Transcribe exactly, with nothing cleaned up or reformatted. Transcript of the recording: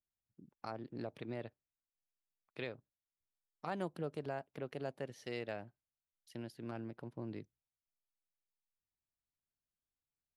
a la primera, creo. Ah, no, creo que la, creo que la tercera. Si no estoy mal, me confundí.